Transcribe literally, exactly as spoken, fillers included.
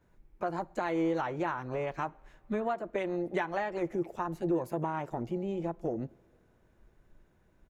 ประทับใจหลายอย่างเลยครับไม่ว่าจะเป็นอย่างแรกเลยคือความสะดวกสบายของที่นี่ครับผม